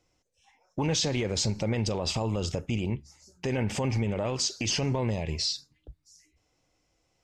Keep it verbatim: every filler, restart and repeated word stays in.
Una sèrie d'assentaments a les faldes de Pirin tenen fons minerals i són balnearis.